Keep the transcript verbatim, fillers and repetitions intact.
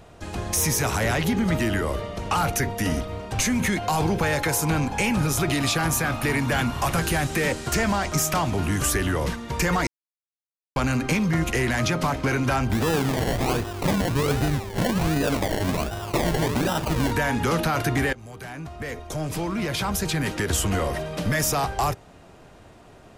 Size hayal gibi mi geliyor? Artık değil. Çünkü Avrupa yakasının en hızlı gelişen semtlerinden Atakent'te Tema İstanbul yükseliyor. Tema İstanbul'un en büyük eğlence parklarından biri olmalı. Tema World'ün hem yanı var. bir artı birden dört artı bire modern ve konforlu yaşam seçenekleri sunuyor. Mesa Art